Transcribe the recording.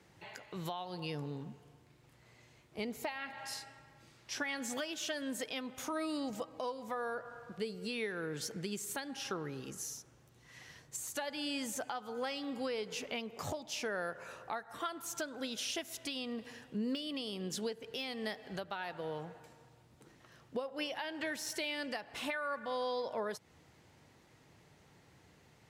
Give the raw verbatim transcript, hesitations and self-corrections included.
volume. In fact, translations improve over the years, the centuries. Studies of language and culture are constantly shifting meanings within the Bible. What we understand a parable or a